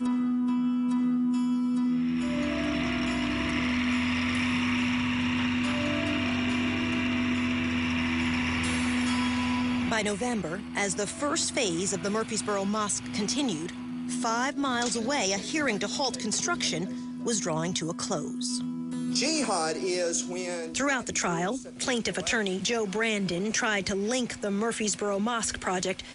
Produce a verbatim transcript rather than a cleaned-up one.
By November, as the first phase of the Murfreesboro Mosque continued, five miles away, a hearing to halt construction was drawing to a close. Jihad is when... Throughout the trial, plaintiff attorney Joe Brandon tried to link the Murfreesboro Mosque project